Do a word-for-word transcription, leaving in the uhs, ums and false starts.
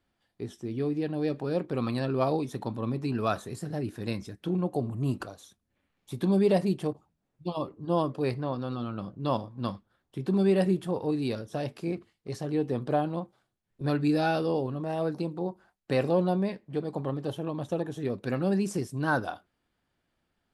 Este, yo hoy día no voy a poder, pero mañana lo hago y se compromete y lo hace. Esa es la diferencia. Tú no comunicas. Si tú me hubieras dicho, no, no, pues no, no, no, no, no, no, no. Si tú me hubieras dicho hoy día, ¿sabes qué? He salido temprano, me he olvidado o no me ha dado el tiempo, perdóname, yo me comprometo a hacerlo más tarde, que sé yo, pero no me dices nada.